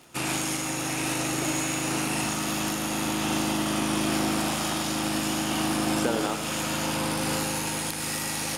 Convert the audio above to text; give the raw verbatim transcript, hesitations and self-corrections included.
Is that enough?